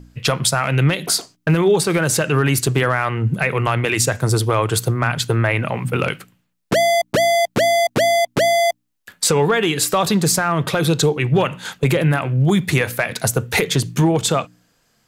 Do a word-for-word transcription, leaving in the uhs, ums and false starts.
it jumps out in the mix. And then we're also going to set the release to be around eight or nine milliseconds as well, just to match the main envelope. So already it's starting to sound closer to what we want. We're getting that whoopy effect as the pitch is brought up.